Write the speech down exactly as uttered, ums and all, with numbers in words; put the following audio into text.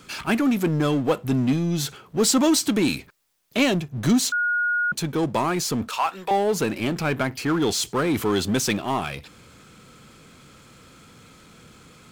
I don't even know what the news was supposed to be. And Goose to go buy some cotton balls and antibacterial spray for his missing eye.